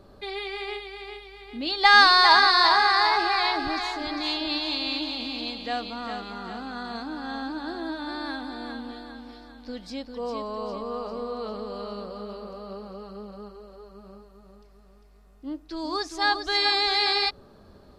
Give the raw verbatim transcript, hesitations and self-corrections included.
मिला है हुस्ने दवाम तुझको, तू सब